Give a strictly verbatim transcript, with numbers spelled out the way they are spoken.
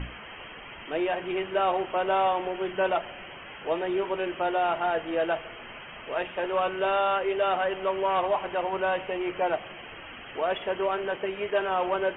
من يهده الله فلا مضل له ومن يضلل فلا هادي له وأشهد أن لا إله إلا الله وحده لا شريك له وأشهد أن سيدنا ونبينا